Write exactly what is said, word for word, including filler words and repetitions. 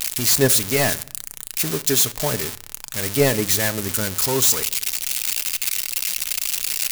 He sniffed again. He looked disappointed, and again examined the gun closely.